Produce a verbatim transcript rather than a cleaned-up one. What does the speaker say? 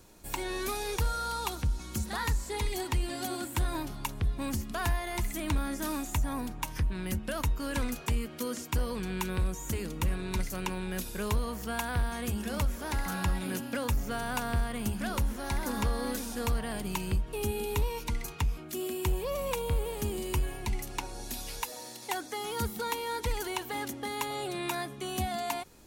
Esse mundo está cheio de ilusão. Uns parecem, mas não são. Me procuram tipo estou no silêncio. Quando me provarem, provarem. Quando me provarem, provarem. Vou chorar e eu tenho sonho de viver bem, Matias.